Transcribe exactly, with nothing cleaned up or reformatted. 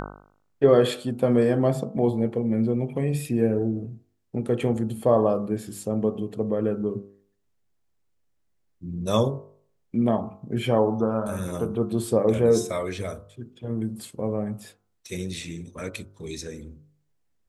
Eu acho que também é mais famoso, né? Pelo menos eu não conhecia, eu nunca tinha ouvido falar desse samba do trabalhador. Não? Não, já o da Ah, Pedra do Sal, eu já, Cadaçal já. já tinha ouvido falar antes. Entendi. Olha que coisa aí.